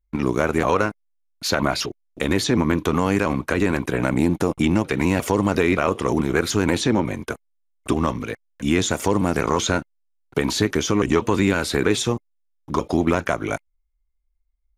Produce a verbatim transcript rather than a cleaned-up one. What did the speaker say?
¿En lugar de ahora? Zamasu. En ese momento no era un Kai en entrenamiento y no tenía forma de ir a otro universo en ese momento. Tu nombre. ¿Y esa forma de rosa? Pensé que solo yo podía hacer eso. Goku Black habla.